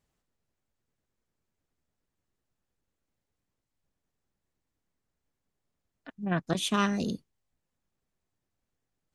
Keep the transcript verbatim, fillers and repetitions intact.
อ่าก็ใช่